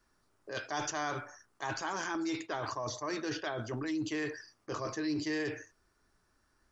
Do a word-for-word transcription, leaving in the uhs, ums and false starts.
قطر قطر هم یک درخواست هایی داشت، در جمله اینکه به خاطر اینکه